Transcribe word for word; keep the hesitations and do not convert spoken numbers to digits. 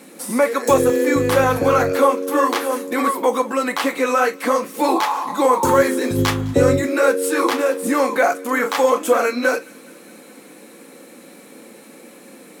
Make a bust a few times when I come through. Then we smoke a blunt and kick it like kung fu. You going crazy in this, young, you nut too. You don't got three or four, I'm trying to nut.